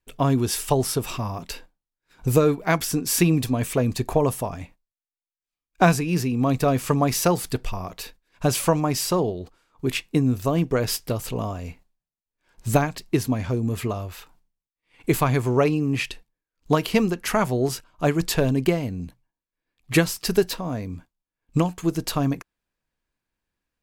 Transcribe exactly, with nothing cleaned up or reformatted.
I was false of heart, though absent seemed my flame to qualify. As easy might I from myself depart, as from my soul, which in thy breast doth lie. That is my home of love. If I have ranged, like him that travels, I return again, just to the time, not with the time